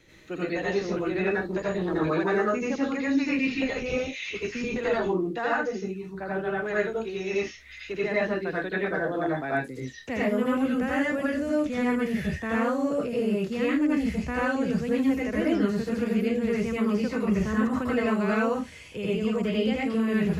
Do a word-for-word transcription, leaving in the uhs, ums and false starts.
propietarios se volvieron a juntar en una buena noticia porque eso significa que existe la voluntad de seguir buscando un acuerdo que es que sea satisfactorio para todas las partes. Claro, una voluntad de acuerdo que han manifestado, eh, que han manifestado los dueños del terreno. Nosotros le decíamos, Mauricio, conversamos con el abogado eh, Diego Pereira, que es uno de los